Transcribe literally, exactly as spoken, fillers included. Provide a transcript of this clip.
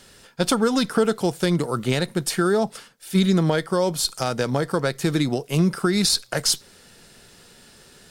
That's a really critical thing to organic material. Feeding the microbes, uh, that microbe activity will increase exponentially.